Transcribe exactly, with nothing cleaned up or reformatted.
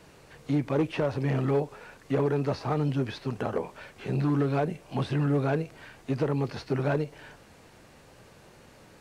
ఈ పరీక్షా సమయంలో ఎవరెంత స్థానం చూపిస్తుంటారో హిందువులు కానీ ముస్లింలు కానీ ఇతర మతస్థులు కానీ